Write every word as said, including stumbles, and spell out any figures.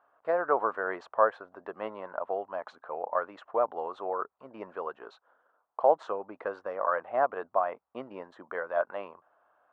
Scattered over various parts of the Dominion of Old Mexico are these pueblos, or Indian villages, called so because they are inhabited by Indians who bear that name.